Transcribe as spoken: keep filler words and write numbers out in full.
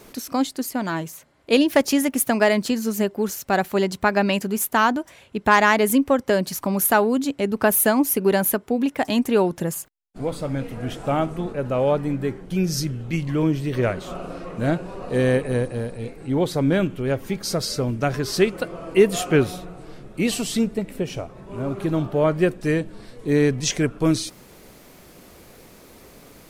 direitos constitucionais. Ele enfatiza que estão garantidos os recursos para a folha de pagamento do Estado e para áreas importantes como saúde, educação, segurança pública, entre outras. O orçamento do Estado é da ordem de quinze bilhões de reais, né? É, é, é, e o orçamento é a fixação da receita e despesa. Isso sim tem que fechar, né? O que não pode é ter é, discrepância.